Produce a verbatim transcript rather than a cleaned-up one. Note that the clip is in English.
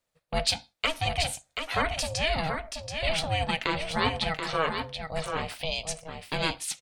which I think is hard to do. Hard to do. Usually, like, I rub your car with my feet, and it's